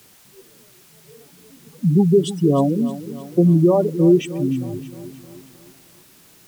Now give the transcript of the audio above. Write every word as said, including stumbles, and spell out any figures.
Do bastião, o melhor é a espinha.